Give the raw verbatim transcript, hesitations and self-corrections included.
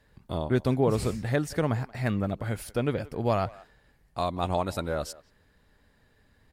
Ja. Du vet, de går och så helst ska de ha händerna på höften, du vet, och bara... Ja, man har nästan deras